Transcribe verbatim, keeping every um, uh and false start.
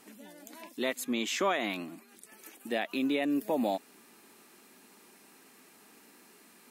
Let's me showing the Indian Pomo.